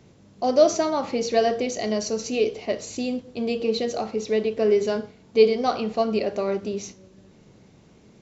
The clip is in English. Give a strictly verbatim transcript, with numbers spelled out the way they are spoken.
Although some of his relatives and associates had seen indications of his radicalism, they did not inform the authorities.